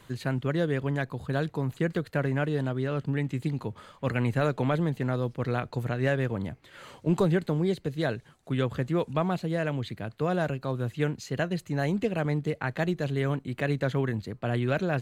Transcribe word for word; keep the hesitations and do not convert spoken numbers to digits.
El Santuario de Begoña acogerá el concierto extraordinario de Navidad dos mil veinticinco, organizado, como has mencionado, por la Cofradía de Begoña. Un concierto muy especial, cuyo objetivo va más allá de la música. Toda la recaudación será destinada íntegramente a Cáritas León y Cáritas Ourense, para ayudar a las